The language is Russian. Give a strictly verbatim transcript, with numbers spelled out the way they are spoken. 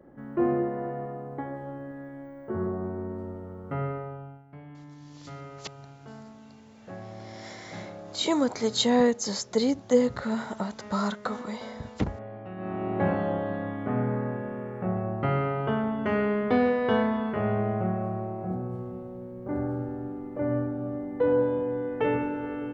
Чем отличается стрит-дека от парковой?